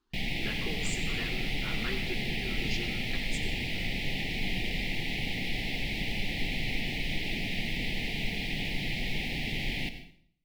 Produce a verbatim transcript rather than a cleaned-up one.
La Cour suprême a maintenu le régime actuel.